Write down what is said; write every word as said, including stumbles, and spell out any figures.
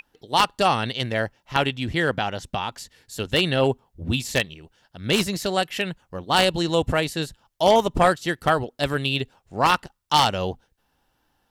Locked On in their How Did You Hear About Us box, so they know we sent you. Amazing selection, reliably low prices, all the parts your car will ever need. rock auto